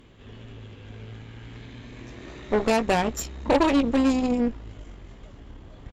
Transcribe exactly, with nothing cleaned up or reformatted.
угадать. Ой, блин.